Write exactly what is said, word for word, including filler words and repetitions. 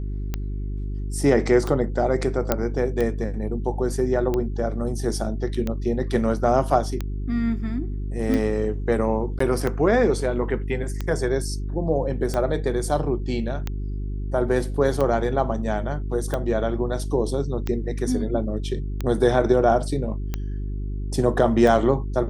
Sí, hay que desconectar, hay que tratar de, te- de tener un poco ese diálogo interno incesante que uno tiene, que no es nada fácil, Ujú. eh, pero, pero se puede, o sea, lo que tienes que hacer es como empezar a meter esa rutina. Tal vez puedes orar en la mañana, puedes cambiar algunas cosas, no tiene que ser en la Mm. noche, no es dejar de orar, sino, sino cambiarlo. Tal